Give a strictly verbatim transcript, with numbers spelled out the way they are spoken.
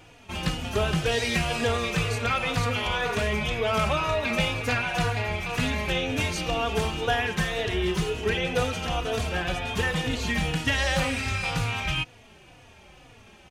But baby, I know this love is right when you are holding me tight. You think this love won't last, that it will bring those troubles past, that you should dance.